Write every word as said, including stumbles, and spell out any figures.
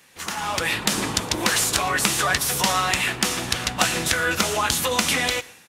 Proud, where stars and stripes fly, under the watchful gaze.